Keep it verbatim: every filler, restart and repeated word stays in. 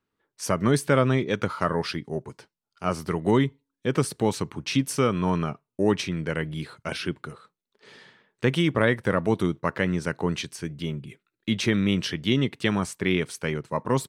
С одной стороны, это хороший опыт, а с другой — это способ учиться, но на очень дорогих ошибках. Такие проекты работают, пока не закончатся деньги. И чем меньше денег, тем острее встает вопрос